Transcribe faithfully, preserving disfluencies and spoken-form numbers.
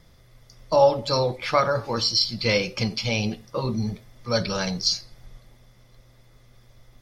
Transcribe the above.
All Dole trotter horses today contain Odin bloodlines.